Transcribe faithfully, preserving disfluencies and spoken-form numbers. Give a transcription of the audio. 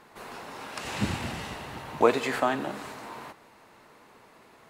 Where did you find them?